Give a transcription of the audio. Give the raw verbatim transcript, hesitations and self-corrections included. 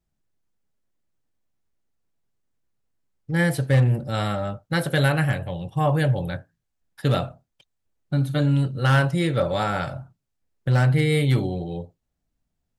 น่าจะเป็นเอ่อน่าจะเป็นร้านอาหารของพ่อเพื่อนผมนะคือแบบมันจะเป็นร้านที่แบบว่าเป็นร้านที่อยู่